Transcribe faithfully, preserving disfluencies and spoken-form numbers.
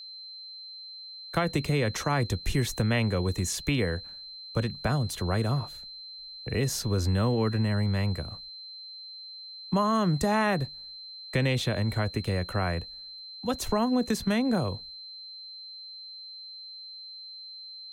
Kartikeya tried to pierce the mango with his spear, but it bounced right off. This was no ordinary mango. "Mom, Dad!" Ganesha and Kartikeya cried. "What's wrong with this mango?"